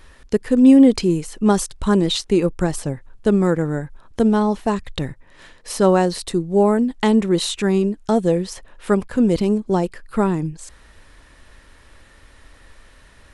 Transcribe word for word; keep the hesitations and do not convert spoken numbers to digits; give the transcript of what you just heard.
The communities must punish the oppressor, the murderer, the malefactor, so as to warn and restrain others from committing like crimes.